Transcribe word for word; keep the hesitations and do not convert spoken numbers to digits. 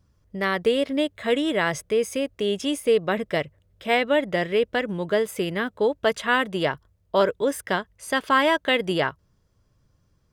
नादेर ने खड़ी रास्ते से तेजी से बढ़कर खैबर दर्रे पर मुगल सेना को पछाड़ दिया और उसका सफ़ाया कर दिया।